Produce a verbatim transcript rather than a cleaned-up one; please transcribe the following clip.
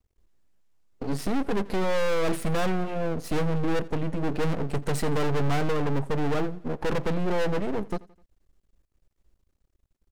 Sí, pero es que al final, si es un líder político que, que está haciendo algo malo, a lo mejor igual no corre peligro de morir, entonces